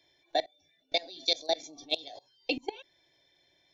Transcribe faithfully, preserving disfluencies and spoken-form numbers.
But Billy just lives in Tomato. Exactly.